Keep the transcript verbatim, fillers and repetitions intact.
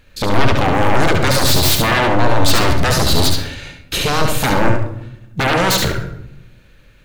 So vertical, where businesses, small and medium-sized businesses, can't fund their industry.